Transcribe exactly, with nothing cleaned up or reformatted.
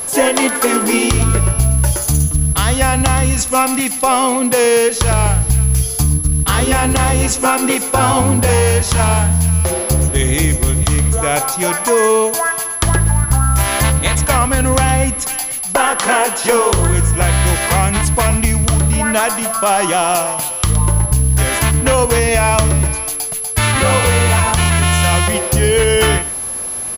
send it for me. I and I is from the foundation. I and I is from the foundation. The evil things that you do, it's coming right back at you. It's like you can't span the wood in the fire. There's no way out, no way out. It's a return.